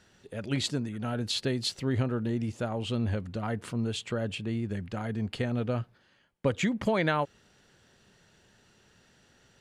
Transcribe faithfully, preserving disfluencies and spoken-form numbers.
At least in the United States, three hundred eighty thousand have died from this tragedy. They've died in Canada. But you point out